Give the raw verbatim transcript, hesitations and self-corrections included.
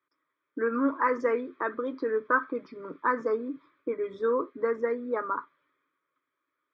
Le mont Asahi abrite le parc du mont Asahi et le zoo d'Asahiyama.